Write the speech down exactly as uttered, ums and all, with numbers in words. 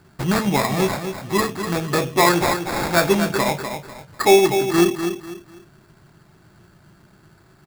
Meanwhile, group member Boris Savinkov called the group